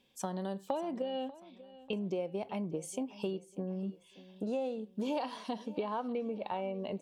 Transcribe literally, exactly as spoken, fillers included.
zu einer neuen Folge, in der wir ein bisschen haten. Yay! Wir, wir haben nämlich ein